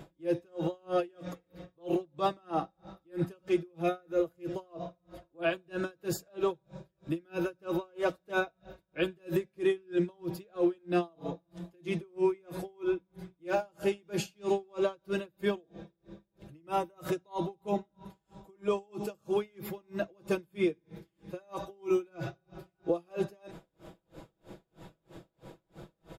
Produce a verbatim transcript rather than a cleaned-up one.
يتضايق، بل ربما ينتقد هذا الخطاب. وعندما تسأله لماذا تضايقت عند ذكر الموت أو النار، تجده يقول يا أخي بشروا ولا تنفروا. لماذا خطابكم كله تخويف وتنفير؟ فأقول له وهل